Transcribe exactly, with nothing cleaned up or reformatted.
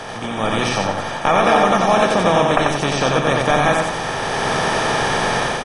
بیماری شما. اول در مورد حالتون به ما بگید که انشاءالله بهتر هست.